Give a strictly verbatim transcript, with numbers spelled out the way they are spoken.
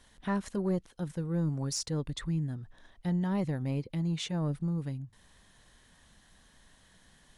Half the width of the room was still between them, and neither made any show of moving.